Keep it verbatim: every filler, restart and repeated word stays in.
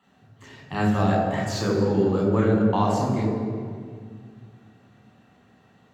And I thought, that's so cool. Like, what an awesome